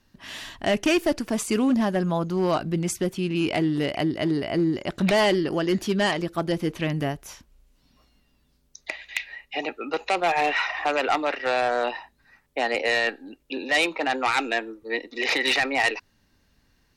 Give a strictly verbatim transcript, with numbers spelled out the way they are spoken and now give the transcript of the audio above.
كيف تفسرون هذا الموضوع بالنسبة للإقبال والانتماء لقضية الترندات؟ يعني بالطبع هذا الأمر يعني لا يمكن أن نعمم لجميع